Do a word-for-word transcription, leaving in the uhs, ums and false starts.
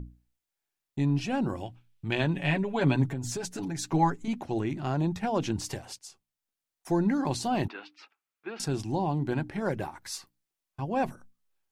In general, men and women consistently score equally on intelligence tests. For neuroscientists, this has long been a paradox. However,